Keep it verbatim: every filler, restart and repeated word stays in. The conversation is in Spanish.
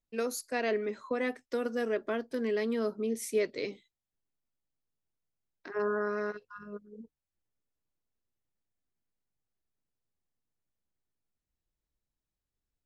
el Oscar al mejor actor de reparto en el año dos mil siete? Ah,